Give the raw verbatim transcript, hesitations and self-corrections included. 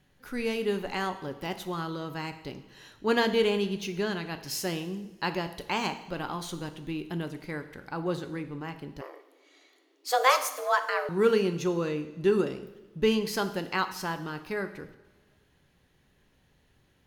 creative outlet. That's why I love acting. When I did Annie Get Your Gun, I got to sing, I got to act, but I also got to be another character. I wasn't Reba McEntire. So that's what I really enjoy doing, being something outside my character.